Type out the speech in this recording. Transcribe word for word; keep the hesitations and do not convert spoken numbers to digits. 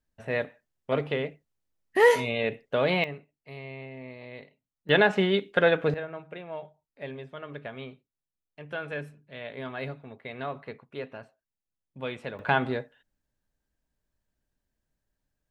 hacer porque eh, todo bien. Eh, yo nací, pero le pusieron a un primo el mismo nombre que a mí. Entonces, eh, mi mamá dijo como que no, que copietas. Voy y se lo cambio.